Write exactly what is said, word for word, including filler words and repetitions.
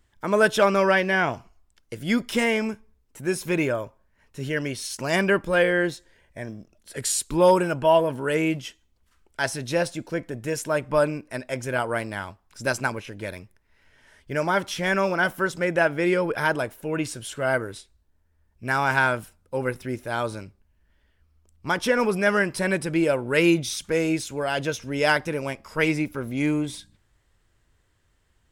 I'm gonna let y'all know right now, if you came to this video to hear me slander players and explode in a ball of rage, I suggest you click the dislike button and exit out right now, because that's not what you're getting. You know, my channel, when I first made that video, I had like forty subscribers. Now I have over three thousand. My channel was never intended to be a rage space where I just reacted and went crazy for views.